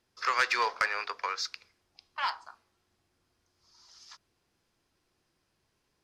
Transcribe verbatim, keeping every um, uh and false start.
Sprowadziło panią do Polski? Praca.